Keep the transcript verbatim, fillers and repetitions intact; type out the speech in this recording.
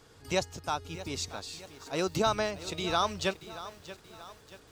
व्यस्तता की पेशकश। अयोध्या में श्री राम जन्म